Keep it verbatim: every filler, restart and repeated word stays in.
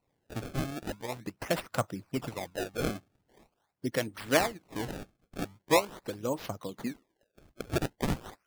above the test copy, which is our border. We can drag this above the low faculty